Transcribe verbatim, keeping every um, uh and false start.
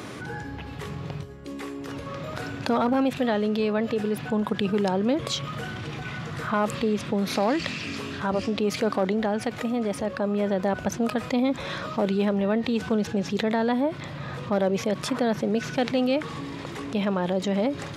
तो अब हम इसमें डालेंगे वन टेबलस्पून कुटी हुई लाल मिर्च, हाफ़ टी स्पून सॉल्ट। आप अपने टेस्ट के अकॉर्डिंग डाल सकते हैं, जैसा कम या ज़्यादा आप पसंद करते हैं। और ये हमने वन टीस्पून इसमें ज़ीरा डाला है और अब इसे अच्छी तरह से मिक्स कर लेंगे कि हमारा जो है